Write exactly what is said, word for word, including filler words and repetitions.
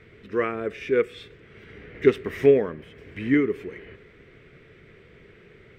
drive, shifts, just performs beautifully.